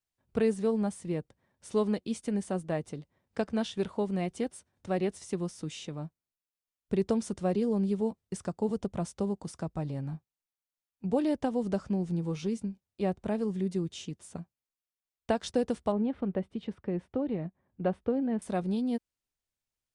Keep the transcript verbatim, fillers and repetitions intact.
произвел на свет, словно истинный Создатель, как наш Верховный Отец, Творец всего сущего. Притом сотворил он его из какого-то простого куска полена. Более того, вдохнул в него жизнь и отправил в люди учиться. Так что это вполне фантастическая история, достойная сравнения